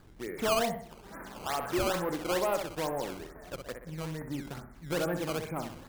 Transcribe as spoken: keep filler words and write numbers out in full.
Che? Cioè? Abbiamo ritrovato sua moglie. Non mi dica, veramente maresciallo.